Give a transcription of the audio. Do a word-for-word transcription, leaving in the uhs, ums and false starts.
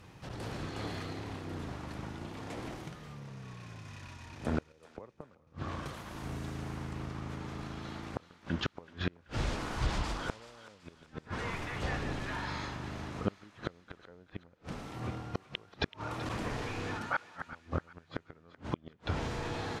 En el aeropuerto no. Pinche policía. El pinche camión que le cabe encima. Este. Ay, no mames, se creó una puñeta.